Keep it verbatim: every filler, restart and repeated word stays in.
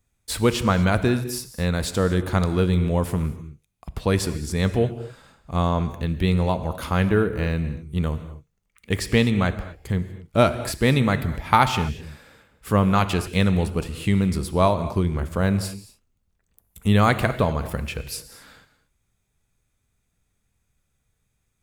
switched my methods, and I started kind of living more from a place of example, um, and being a lot more kinder, and, you know, expanding my uh, expanding my compassion from not just animals but to humans as well, including my friends. You know, I kept all my friendships.